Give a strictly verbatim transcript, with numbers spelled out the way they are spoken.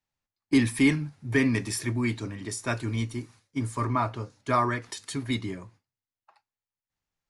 Il film venne distribuito negli Stati Uniti in formato direct-to-video.